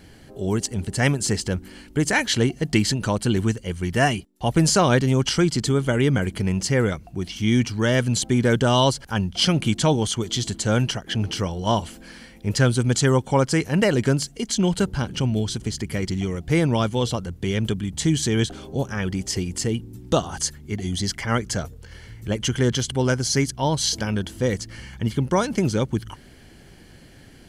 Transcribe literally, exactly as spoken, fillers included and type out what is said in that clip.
or its infotainment system, but it's actually a decent car to live with every day. Hop inside and you're treated to a very American interior, with huge rev and speedo dials and chunky toggle switches to turn traction control off. In terms of material quality and elegance, it's not a patch on more sophisticated European rivals like the B M W two series or Audi T T, but it oozes character. Electrically adjustable leather seats are standard fit, and you can brighten things up with